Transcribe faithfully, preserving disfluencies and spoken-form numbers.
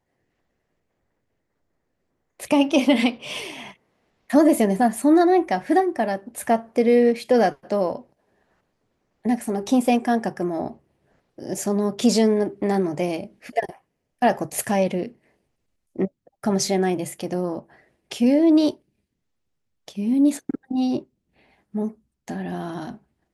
使い切れない。そうですよね。さ、そんななんか普段から使ってる人だと、なんかその金銭感覚もその基準なので、普段からこう使えるかもしれないですけど、急に、急にそんなに持ったら、